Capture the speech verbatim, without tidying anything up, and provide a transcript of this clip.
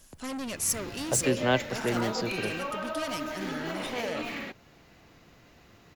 А ты знаешь последние цифры?